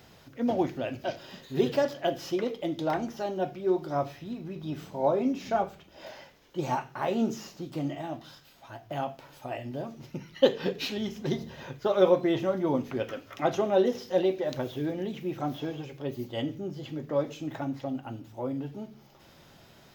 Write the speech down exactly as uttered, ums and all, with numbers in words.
Immer ruhig bleiben. Wickert erzählt entlang seiner Biografie, wie die Freundschaft der einstigen Erb Erbfeinde schließlich zur Europäischen Union führte. Als Journalist erlebte er persönlich, wie französische Präsidenten sich mit deutschen Kanzlern anfreundeten